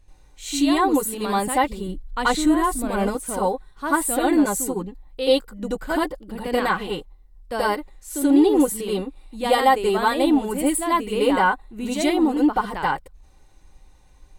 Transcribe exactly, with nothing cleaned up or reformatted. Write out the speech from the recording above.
शिया मुस्लिमांसाठी आशुरा स्मरणोत्सव हा सण नसून एक दुःखद घटना आहे, तर सुन्नी मुस्लिम याला देवाने मोझेसला दिलेला विजय म्हणून पाहतात.